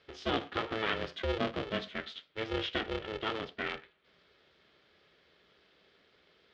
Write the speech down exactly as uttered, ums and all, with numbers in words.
South Korea has two local districts, Wiesenstetten and Donaldsberg.